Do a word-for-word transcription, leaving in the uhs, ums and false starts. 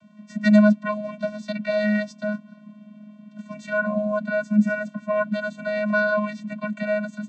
Si tiene más preguntas acerca de esta función u otras funciones, por favor, danos una llamada o visite cualquiera de nuestras